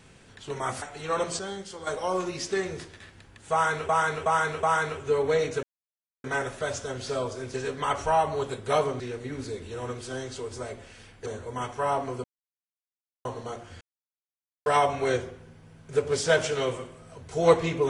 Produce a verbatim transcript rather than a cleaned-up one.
So my, you know what I'm saying? So like all of these things find, find, find, find their way to manifest themselves into my problem with the government of music. You know what I'm saying? So it's like, or my problem of the, or my problem with the perception of poor people